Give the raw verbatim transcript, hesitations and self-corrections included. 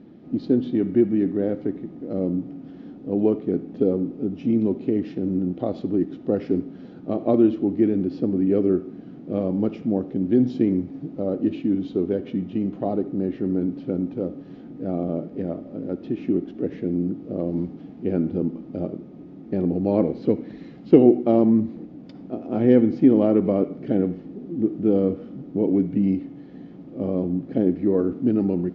essentially a bibliographic um, a look at um, a gene location and possibly expression. Uh, others will get into some of the other uh, much more convincing uh, issues of actually gene product measurement and uh, uh, uh, tissue expression um, and um, uh, animal models. So, so um, I haven't seen a lot about kind of the, the what would be um, kind of your minimum